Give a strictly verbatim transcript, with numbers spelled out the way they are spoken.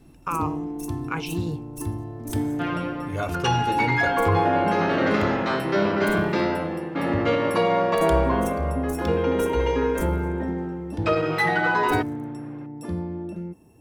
a, a žijí. Já v tom vidím takovou.